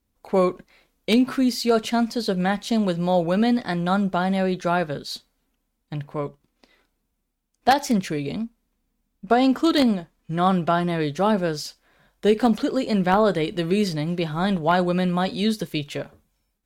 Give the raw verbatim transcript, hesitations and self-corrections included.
quote, increase your chances of matching with more women and non-binary drivers, end quote. That's intriguing. By including non-binary drivers, they completely invalidate the reasoning behind why women might use the feature.